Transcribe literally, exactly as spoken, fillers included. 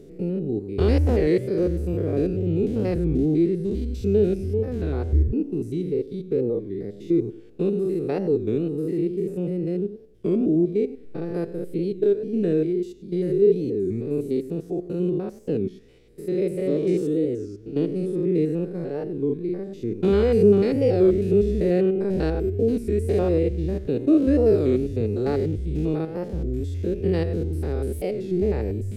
Inclusive aqui pelo aplicativo, onde vai rodando vocês estão vendendo hambúrguer, batata frita e nuggets e as bebidas. Então vocês estão focando bastante. Você recebe não tem surpresa no cardápio do aplicativo. Mas na real eles não tiveram um cardápio ou se o seu app já tem. O meu lá a gente fiz uma batata rústica, na época custava sete reais.